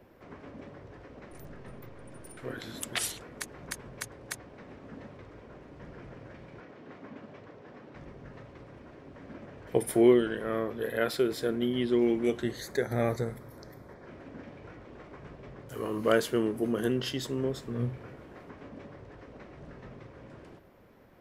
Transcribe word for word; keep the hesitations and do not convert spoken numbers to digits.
Obwohl, ja, der erste ist ja nie so wirklich der harte. Aber man weiß, wo man hinschießen muss, ne?